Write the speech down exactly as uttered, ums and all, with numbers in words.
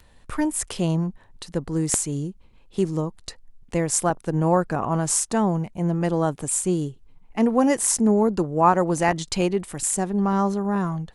Prince came to the blue sea. He looked. There slept the Norka on a stone in the middle of the sea, and when it snored the water was agitated for seven miles around.